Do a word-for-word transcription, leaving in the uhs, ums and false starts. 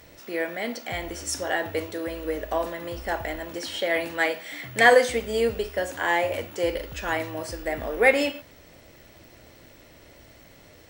experiment, and this is what I've been doing with all my makeup, and I'm just sharing my knowledge with you because I did try most of them already.